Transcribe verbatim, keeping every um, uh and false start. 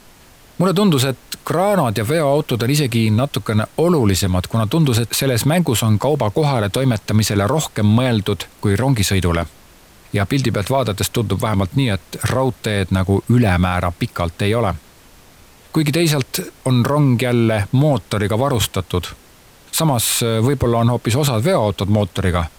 Mulle tundus, et kraanad ja veoautod on isegi natukene olulisemad, kuna tundus, et selles mängus on kauba kohale toimetamisele rohkem mõeldud kui rongisõidule. Ja pildi pealt vaadates tundub vähemalt nii, et raudteed nagu ülemäära pikalt ei ole. Kuigi teisalt on rong jälle mootoriga varustatud. Samas võib-olla on hoopis osad veoautod mootoriga,